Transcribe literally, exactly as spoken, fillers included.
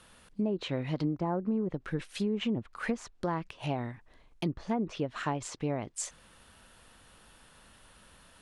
Nature had endowed me with a profusion of crisp black hair and plenty of high spirits.